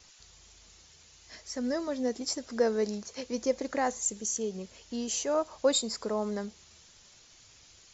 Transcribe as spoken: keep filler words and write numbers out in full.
Со мной можно отлично поговорить, ведь я прекрасный собеседник и еще очень скромно.